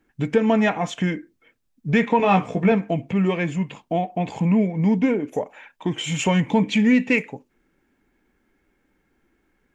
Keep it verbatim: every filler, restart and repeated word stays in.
De telle manière à ce que dès qu'on a un problème, on peut le résoudre en- entre nous, nous deux, quoi. Que ce soit une continuité, quoi.